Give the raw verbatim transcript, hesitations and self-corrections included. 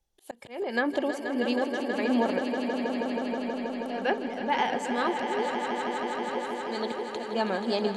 فاكراه لانها متروسه من ري واتش سبعين مره، فببدا بقى اسمعه من غير ترجمه، يعني